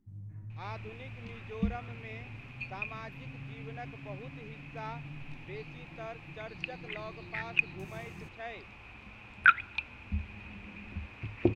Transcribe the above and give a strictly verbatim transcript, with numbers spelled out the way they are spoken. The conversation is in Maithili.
आधुनिक मिजोरम मे सामाजिक जीवनक बहुत हिस्सा बेसीतर चर्चक लगपास घुमैत छै।